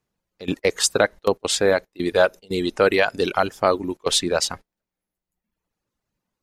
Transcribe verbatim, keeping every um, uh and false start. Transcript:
El extracto posee actividad inhibitoria del alfa-glucosidasa.